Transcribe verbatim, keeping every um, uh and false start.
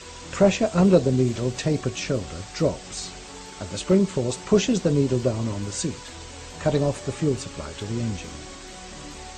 Pressure under the needle tapered shoulder drops, and the spring force pushes the needle down on the seat, cutting off the fuel supply to the engine.